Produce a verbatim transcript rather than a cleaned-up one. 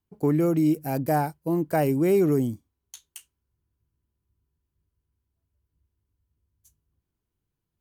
Jókòó lórí àga, ó ń ka ìwé ìròyìn.